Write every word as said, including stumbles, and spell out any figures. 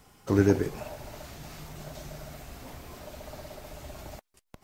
a little bit.